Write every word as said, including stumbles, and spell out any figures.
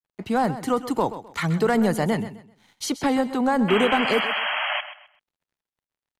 발표한 트로트곡 당돌한 여자는 십팔 년 동안 노래방 애